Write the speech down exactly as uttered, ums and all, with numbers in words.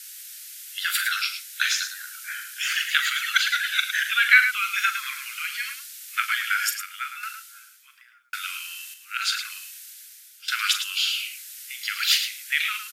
Για φέτος. Για φέτος. Να κάνει το αντίθετο δρομολόγιο, να πάει δηλαδή στην Ατλάντα, ότι ο Ράσελ, ο σεβαστός ή και όχι Δήλο,